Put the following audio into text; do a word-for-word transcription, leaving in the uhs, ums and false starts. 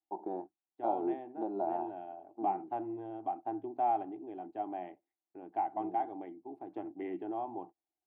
Ok. Cho ừ, nên, nên là, nên là ừ. bản thân bản thân chúng ta là những người làm cha mẹ, rồi cả con ừ. cái của mình cũng phải chuẩn bị cho nó một